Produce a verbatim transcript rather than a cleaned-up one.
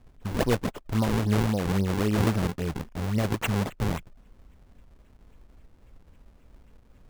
Flip it. I'm always new remote when the radio is on, baby. Never too much for that.